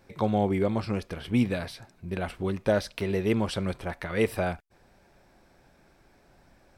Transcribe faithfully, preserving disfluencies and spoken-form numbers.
cómo vivamos nuestras vidas, de las vueltas que le demos a nuestra cabeza.